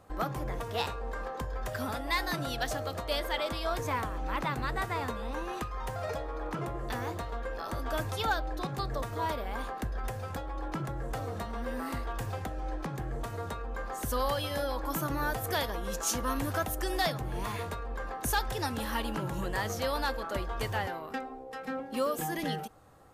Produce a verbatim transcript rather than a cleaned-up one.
僕だけ。こんなのに居場所特定されるようじゃまだまだだよね。え？ガキはとっとと帰れ。そういうお子様扱いが一番ムカつくんだよね。さっきの見張りも同じようなこと言ってたよ。要するに